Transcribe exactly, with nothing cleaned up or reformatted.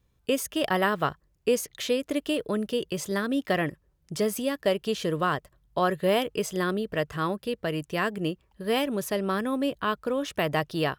इसके अलावा, इस क्षेत्र के उनके इस्लामीकरण, जज़िया कर की शुरुआत और गैर इस्लामी प्रथाओं के परित्याग ने गैर मुसलमानों में आक्रोश पैदा किया।